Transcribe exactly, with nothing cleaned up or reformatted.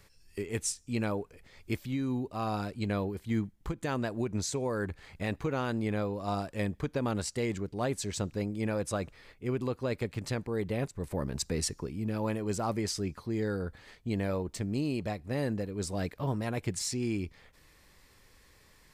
it's, you know, if you, uh, you know, if you put down that wooden sword and put on, you know, uh, and put them on a stage with lights or something, you know, it's like, it would look like a contemporary dance performance, basically, you know, and it was obviously clear, you know, to me back then that it was like, oh man, I could see